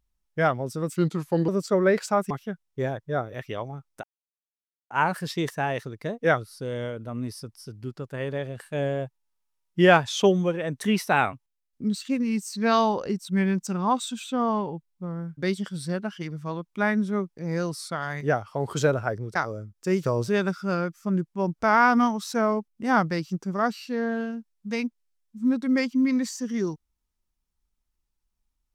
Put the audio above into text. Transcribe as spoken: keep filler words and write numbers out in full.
Ja, want wat vindt u van dat het zo leeg staat? Ja, ja, echt jammer. Het aangezicht eigenlijk, hè? Ja. Dus, uh, dan is het, doet dat heel erg uh, ja, somber en triest aan. Misschien iets wel iets meer een terras of zo. Of uh, een beetje gezellig. In ieder geval het plein is ook heel saai. Ja, gewoon gezelligheid moet houden. Ja, weet je wel, gezellig uh, van die plantanen of zo. Ja, een beetje een terrasje. Denk, of het een beetje minder steriel.